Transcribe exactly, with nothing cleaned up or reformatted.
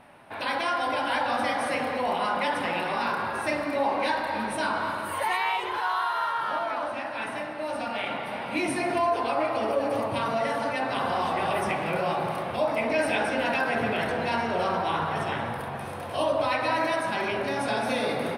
大家講嘅大家講聲勝過啊！一齊講啊！勝過一二三，勝過！好，有請埋星哥上嚟。咦，星哥同阿 Rico 都好合拍喎，一黑一白喎，又係情侶喎。好，影張相先啦，交俾佢埋中間呢度啦，好嘛？一齊。好，大家一齊影張相先。